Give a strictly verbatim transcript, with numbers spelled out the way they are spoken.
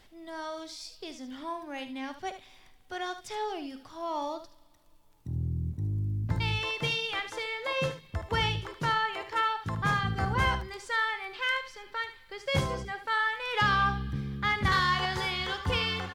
No, she isn't home right now, but but I'll tell her you called. Maybe I'm silly, waiting for your call. I'll go out in the sun and have some fun, 'cause this is no fun at all. I'm not a little kid,